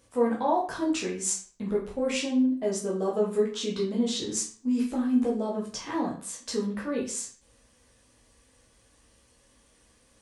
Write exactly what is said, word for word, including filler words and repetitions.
For in all countries, in proportion as the love of virtue diminishes, we find the love of talents to increase.